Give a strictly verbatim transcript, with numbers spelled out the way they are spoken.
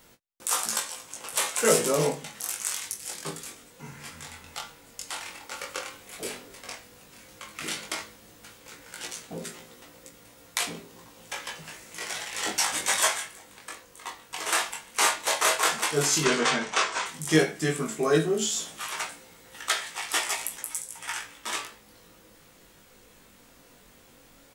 There we go. Let's see if I can get different flavors.